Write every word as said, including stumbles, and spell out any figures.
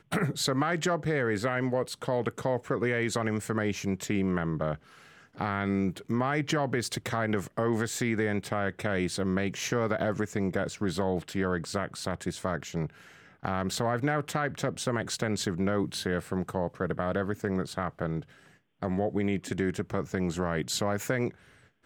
So my job here is I'm what's called a corporate liaison information team member. And my job is to kind of oversee the entire case and make sure that everything gets resolved to your exact satisfaction. Um, so I've now typed up some extensive notes here from corporate about everything that's happened and what we need to do to put things right. So I think